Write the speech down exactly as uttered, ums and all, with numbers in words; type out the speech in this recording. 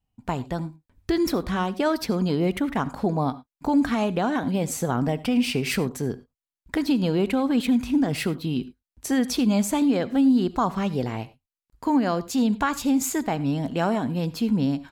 拜登敦促他要求纽约州长库莫公开疗养院死亡的真实数字。根据纽约州卫生厅的数据，自去年三月瘟疫爆发以来，共有近八千四百名疗养院居民